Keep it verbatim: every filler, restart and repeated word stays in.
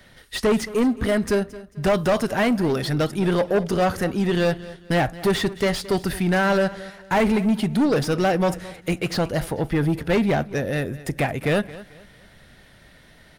steeds inprenten dat dat het einddoel is. En dat iedere opdracht en iedere nou ja, tussentest tot de finale eigenlijk niet je doel is. Dat lijkt, want ik, ik zat even op je Wikipedia uh, te kijken.